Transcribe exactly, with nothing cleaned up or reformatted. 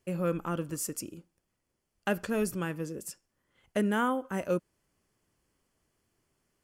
a home out of the city. I've closed my visit, and now I open